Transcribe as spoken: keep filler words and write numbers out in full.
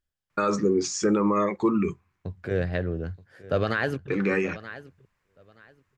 نازلة من السينما كله. اوكي حلو ده. طب انا عايز تلقى أي حاجة.